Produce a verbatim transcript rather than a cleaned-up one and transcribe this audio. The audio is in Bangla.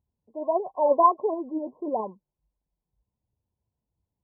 একেবারে অবাক হয়ে গিয়েছিলাম।